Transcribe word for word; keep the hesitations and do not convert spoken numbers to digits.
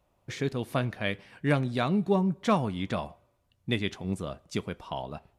舌头翻开，让阳光照一照，那些虫子就会跑了。